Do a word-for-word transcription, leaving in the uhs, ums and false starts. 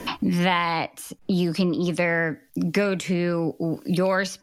that you can either go to your